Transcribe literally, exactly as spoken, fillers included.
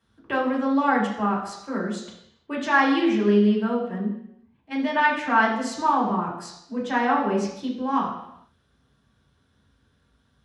Looked over the large box first, which I usually leave open, and then I tried the small box, which I always keep locked.